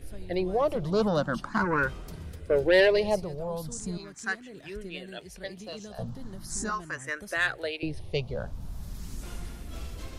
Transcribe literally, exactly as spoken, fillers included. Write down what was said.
and he wondered little at her power, but rarely had the world seen such a union of princess and self as in that lady's figure.